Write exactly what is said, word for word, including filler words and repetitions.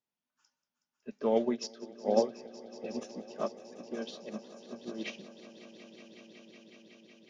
The doorways to the hall have densely cut figures and decoration.